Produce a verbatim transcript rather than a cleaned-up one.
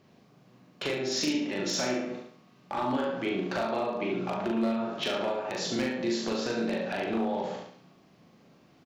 Ken Seet and Syed Ahmad bin Kaabah bin Abdullah Jabbar has met this person that I know of.